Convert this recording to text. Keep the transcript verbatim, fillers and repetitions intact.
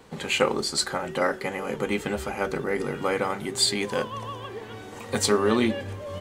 to show this is kind of dark anyway, but even if I had the regular light on, you'd see that it's a really